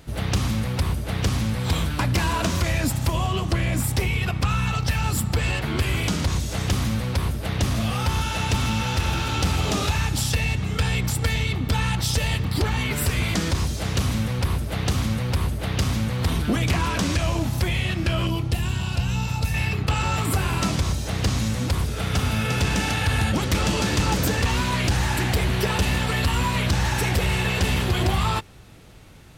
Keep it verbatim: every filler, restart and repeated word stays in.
I got a fist full of whiskey, the bottle just bit me. Oh, that shit makes me batshit crazy. We got no fear, no doubt, all in balls out. We're going out tonight to kick out every night, take anything we want.